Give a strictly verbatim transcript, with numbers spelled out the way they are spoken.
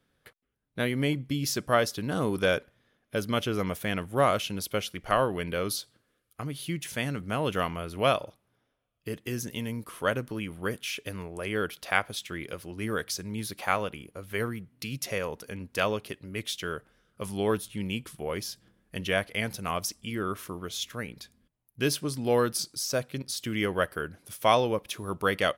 Now, you may be surprised to know that as much as I'm a fan of Rush, and especially Power Windows, I'm a huge fan of melodrama as well. It is an incredibly rich and layered tapestry of lyrics and musicality, a very detailed and delicate mixture of Lorde's unique voice and Jack Antonoff's ear for restraint. This was Lorde's second studio record, the follow-up to her breakout